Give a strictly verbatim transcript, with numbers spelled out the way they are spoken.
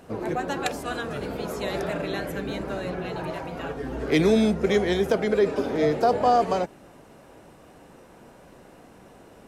¿A cuántas personas beneficia este relanzamiento del Pleno Ibirá-Pitá? En, un, en esta primera etapa van a